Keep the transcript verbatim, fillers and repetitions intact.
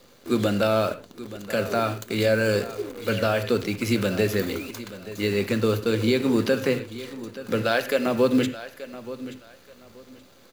कोई बंदा करता कि यार बर्दाश्त होती किसी बंदे से भी। ये देखें दोस्तों, ये कबूतर थे, बर्दाश्त करना बहुत मुश्किल करना बहुत मुश्किल